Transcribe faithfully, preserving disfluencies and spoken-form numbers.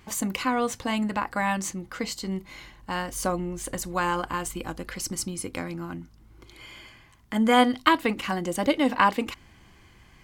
some carols playing in the background, some Christian uh, songs as well as the other Christmas music going on. And then Advent calendars. I don't know if Advent